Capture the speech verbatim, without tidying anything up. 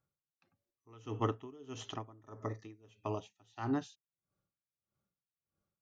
Les obertures es troben repartides per les façanes.